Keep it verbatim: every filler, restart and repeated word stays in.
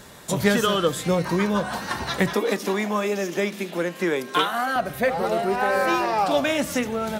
Confianza. No, estuvimos, estu, estuvimos ahí en el dating cuarenta y veinte. Ah, perfecto. Ah, Cinco meses, weón.